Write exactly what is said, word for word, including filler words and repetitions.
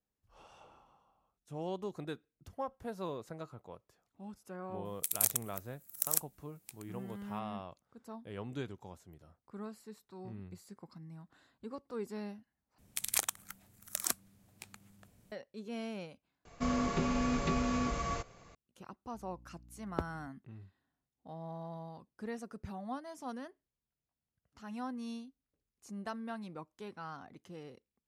저도 근데 통합해서 생각할 것 같아요. 어 진짜요? 뭐 라식, 라섹, 쌍꺼풀 뭐 이런 음, 거 다 네, 염두에 둘 것 같습니다. 그랬을 수도 음. 있을 것 같네요. 이것도 이제 이게 이렇게 아파서 갔지만 음. 어 그래서 그 병원에서는 당연히 진단명이 몇 개가 이렇게